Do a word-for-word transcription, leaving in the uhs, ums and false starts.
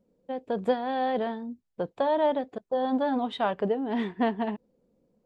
O şarkı değil mi?